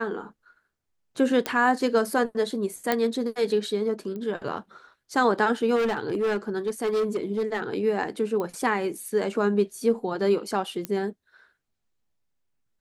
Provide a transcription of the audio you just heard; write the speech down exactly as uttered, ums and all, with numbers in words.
了，就是它这个算的是你三年之内这个时间就停止了。像我当时用了两个月，可能这三年减去这两个月，就是我下一次 H 一 B 激活的有效时间。